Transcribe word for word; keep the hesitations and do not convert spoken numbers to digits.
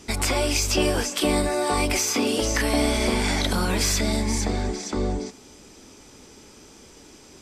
I taste you again like a secret or a sin.